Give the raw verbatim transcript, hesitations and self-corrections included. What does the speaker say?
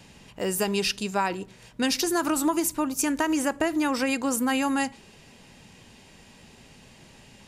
zamieszkiwali. Mężczyzna w rozmowie z policjantami zapewniał, że jego znajomy